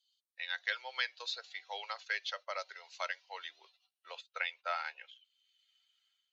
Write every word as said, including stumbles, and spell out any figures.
En aquel momento se fijó una fecha para triunfar en Hollywood: los treinta años.